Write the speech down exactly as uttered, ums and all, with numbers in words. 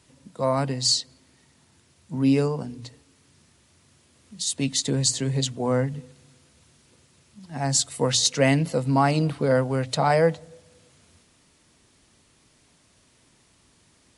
God is real and speaks to us through his word. Ask for strength of mind where we're tired.